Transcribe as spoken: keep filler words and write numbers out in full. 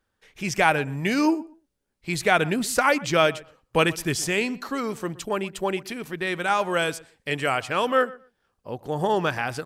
He's got a new, he's got a new side judge, but it's the same crew from twenty twenty-two for David Alvarez and Josh Helmer. Oklahoma hasn't